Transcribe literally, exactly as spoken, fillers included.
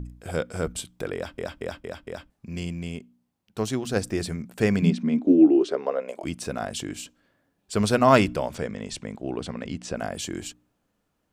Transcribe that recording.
hö, höpsyttelijä. Ja, ja, ja, ja. Niin, niin tosi useasti esim. Feminismiin kuuluu semmoinen niin kuin itsenäisyys. Semmoisen aitoon feminismiin kuuluu semmoinen itsenäisyys.